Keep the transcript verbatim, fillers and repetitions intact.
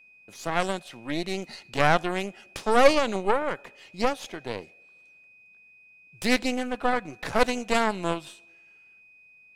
Silence, reading, gathering, play and work. Yesterday, digging in the garden, cutting down those